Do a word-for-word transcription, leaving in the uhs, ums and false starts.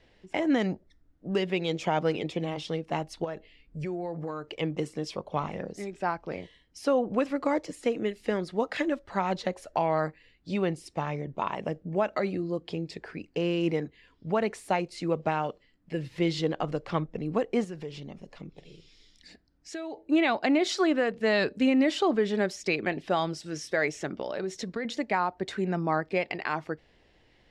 and then living and traveling internationally if that's what your work and business requires. Exactly. So with regard to Statement Films, what kind of projects are you inspired by? Like, what are you looking to create, and what excites you about the vision of the company? What is the vision of the company? So, you know, initially the, the the initial vision of Statement Films was very simple. It was to bridge the gap between the market and Africa.